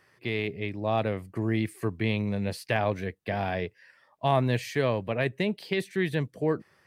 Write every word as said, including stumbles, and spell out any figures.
a, a lot of grief for being the nostalgic guy on this show, but I think history is important